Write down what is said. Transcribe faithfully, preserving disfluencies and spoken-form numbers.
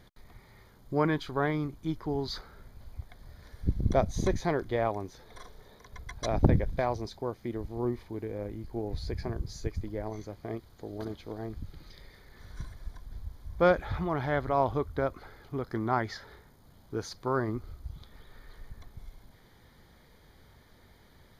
One inch of rain equals about six hundred gallons. Uh, I think a thousand square feet of roof would uh, equal six hundred sixty gallons, I think, for one inch of rain. But I'm going to have it all hooked up, looking nice this spring.